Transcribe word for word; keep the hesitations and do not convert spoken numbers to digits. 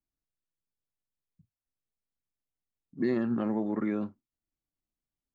Bien, algo aburrido.